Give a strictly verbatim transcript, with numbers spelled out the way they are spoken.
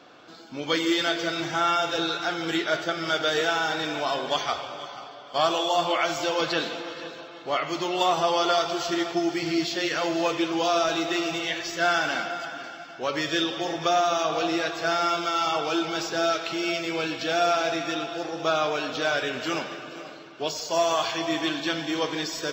مبينة هذا الأمر أتم بيان وأوضحه. قال الله عز وجل: واعبدوا الله ولا تشركوا به شيئا وبالوالدين إحسانا وبذي القربى واليتامى والمساكين والجار ذي القربى والجار الجنب والصاحب بالجنب وابن السبيل